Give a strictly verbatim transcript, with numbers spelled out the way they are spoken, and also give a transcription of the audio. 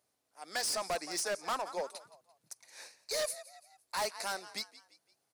I met somebody. He said, man of God, if I can be